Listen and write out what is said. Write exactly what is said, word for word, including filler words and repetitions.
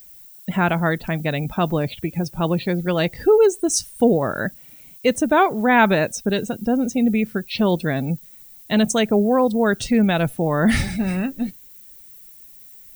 had a hard time getting published because publishers were like, who is this for? It's about rabbits, but it doesn't seem to be for children. And it's like a World War Two metaphor. Mm-hmm.